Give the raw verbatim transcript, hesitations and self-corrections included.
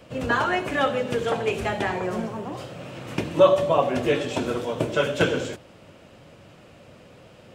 I małe krowy dużo mleka dają. No, baby, wiecie się do roboty. Cześć, cześć.